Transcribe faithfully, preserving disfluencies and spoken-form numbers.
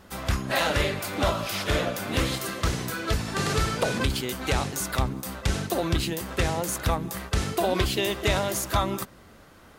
Er lebt noch, stirbt nicht. Der Michel, der ist krank. Der Michel, der ist krank. Der Michel, der ist krank.